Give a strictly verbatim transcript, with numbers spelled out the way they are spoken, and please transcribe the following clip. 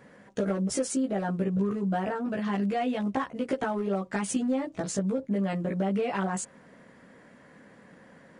terobsesi dalam berburu barang berharga yang tak diketahui lokasinya tersebut dengan berbagai alasan.